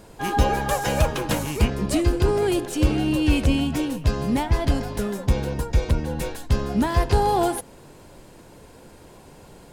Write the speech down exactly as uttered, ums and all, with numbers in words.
じゅういちじになると窓を